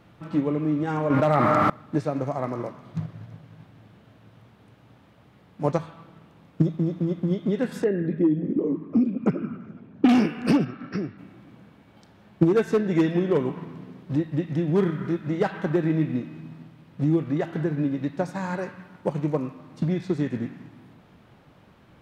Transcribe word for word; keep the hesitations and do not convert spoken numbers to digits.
ci wala muy ñaawal daraam lislaam dafa aramal lool moo tax ñi ñi ñi ñi def seen liggéey muy loolu ñi def seen liggéey muy loolu di di di wër di di yàq deri nit ñi di wër di yàq deri nit ñi di tasaare wax ju bon ci biir société bi